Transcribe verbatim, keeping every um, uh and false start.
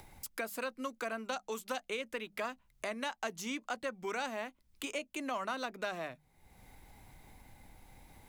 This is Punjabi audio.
ਕਸਰਤ ਨੂੰ ਕਰਨ ਦਾ ਉਸ ਦਾ ਇਹ ਤਰੀਕਾ ਇੰਨਾ ਅਜੀਬ ਅਤੇ ਬੁਰਾ ਹੈ ਕਿ ਇਹ ਘਿਣਾਉਣਾ ਲੱਗਦਾ ਹੈ।